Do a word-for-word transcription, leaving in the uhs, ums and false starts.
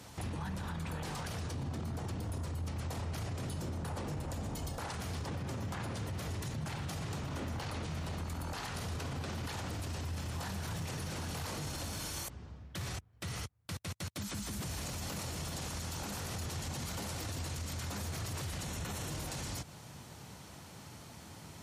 one hundred odd.